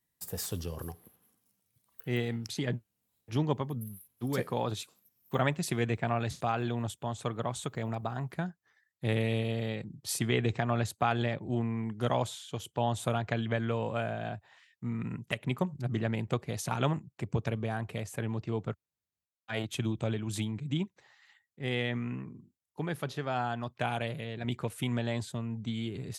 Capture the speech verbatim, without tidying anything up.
stesso giorno. E, sì, aggiungo proprio due sì. cose. Sicuramente si vede che hanno alle spalle uno sponsor grosso che è una banca, e si vede che hanno alle spalle un grosso sponsor anche a livello eh, mh, tecnico, l'abbigliamento, che è Salomon, che potrebbe anche essere il motivo per cui hai ceduto alle lusinghe di. E, come faceva notare l'amico Finn Melanson di